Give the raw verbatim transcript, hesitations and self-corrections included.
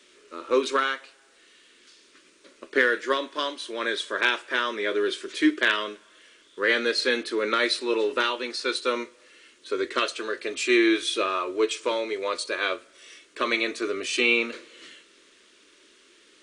a hose rack, a pair of drum pumps. One is for half pound, the other is for two pound. Ran this into a nice little valving system so the customer can choose uh, which foam he wants to have coming into the machine.